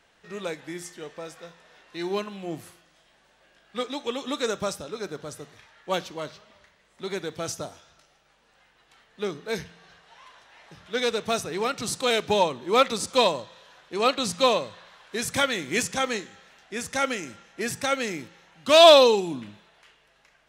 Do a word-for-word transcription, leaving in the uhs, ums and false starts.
Do like this to your pastor. He won't move. Look, look, look, look at the pastor. Look at the pastor. Watch, watch. Look at the pastor. Look, look. Look at the pastor. He wants to score a ball. He wants to score. He wants to score. He's coming. He's coming. He's coming. He's coming. Goal.